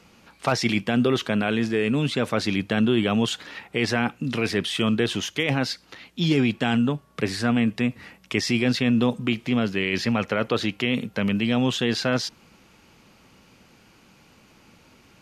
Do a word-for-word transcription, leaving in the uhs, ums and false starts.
facilitando los canales de denuncia, facilitando, digamos, esa recepción de sus quejas y evitando precisamente que sigan siendo víctimas de ese maltrato. Así que también, digamos, esas